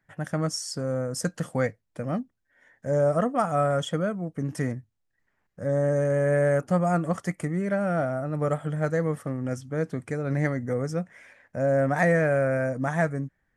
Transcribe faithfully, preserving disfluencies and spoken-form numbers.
احنا خمس آه، ست اخوات، تمام. آه، اربع آه، شباب وبنتين. آه، طبعا اختي الكبيره انا بروح لها دايما في المناسبات وكده لان هي متجوزه. آه، معايا معاها بنت.